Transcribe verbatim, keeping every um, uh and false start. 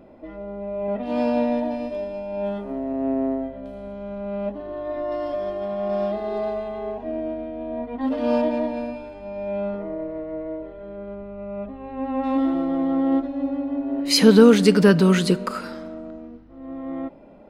Все дождик да дождик,